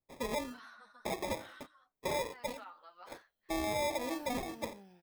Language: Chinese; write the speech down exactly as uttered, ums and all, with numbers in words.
太爽了吧！